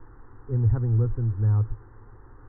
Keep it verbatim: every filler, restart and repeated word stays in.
in having listened now to